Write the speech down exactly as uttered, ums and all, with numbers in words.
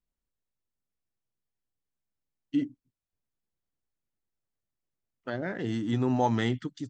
E, é, e, e no momento que